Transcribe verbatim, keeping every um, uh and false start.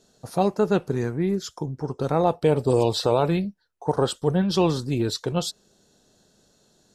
La falta de preavís comportarà la pèrdua del salari corresponents als dies que no s'hagin